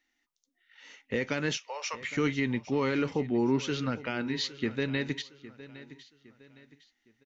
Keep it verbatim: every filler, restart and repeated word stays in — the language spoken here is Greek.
Έκανες όσο πιο γενικό έλεγχο μπορούσες να κάνεις και δεν έδειξες